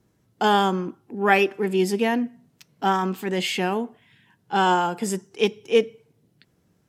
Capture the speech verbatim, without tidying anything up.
um, write reviews again um, for this show because uh, it, it, it